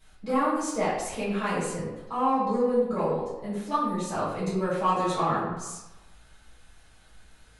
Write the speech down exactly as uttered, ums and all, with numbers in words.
Down the steps came Hyacinth, all blue and gold, and flung herself into her father's arms.